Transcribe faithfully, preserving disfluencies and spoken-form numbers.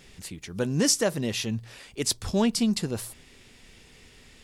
future. But in this definition, it's pointing to the